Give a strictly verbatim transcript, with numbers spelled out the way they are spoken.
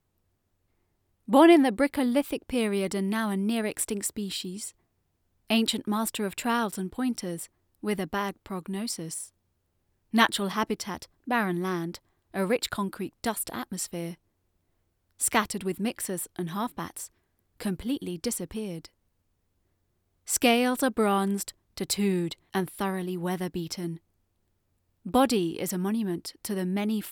Born in the Bricholithic period and now a near-extinct species, ancient master of trowels and pointers with a bad prognosis. Natural habitat, barren land, a rich concrete dust atmosphere. Scattered with mixers and halfbats, completely disappeared. Scales are bronzed, tattooed, and thoroughly weather-beaten. Body is a monument to the many